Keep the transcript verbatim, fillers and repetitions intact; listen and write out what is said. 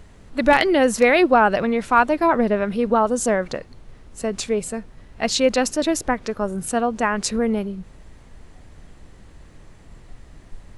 "The Breton knows very well that when your father got rid of him he well deserved it," said Teresa, as she adjusted her spectacles and settled down to her knitting.